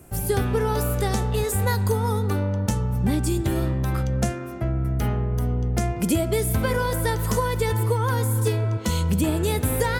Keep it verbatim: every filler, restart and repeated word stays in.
Все просто и знакомо на денек, где без спроса входят в гости, где нет за